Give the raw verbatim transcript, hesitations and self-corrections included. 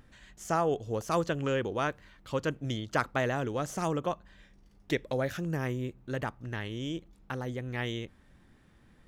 เศร้าโหเศร้าจังเลยบอกว่าเขาจะหนีจากไปแล้วหรือว่าเศร้าแล้วก็เก็บเอาไว้ข้างในระดับไหนอะไรยังไง